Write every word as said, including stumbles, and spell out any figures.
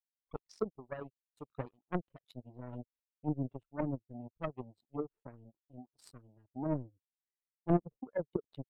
But a simple way to create an eye-catching design using just one of the new plugins you'll find in SignLab nine. Now, the footer objective